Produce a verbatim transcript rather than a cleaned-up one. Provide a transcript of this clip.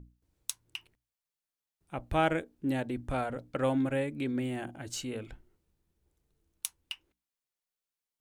Apar nyadipar romre gi mia achiel.